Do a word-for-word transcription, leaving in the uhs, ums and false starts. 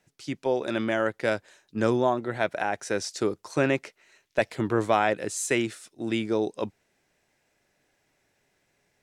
people in America no longer have access to a clinic that can provide a safe, legal abortion.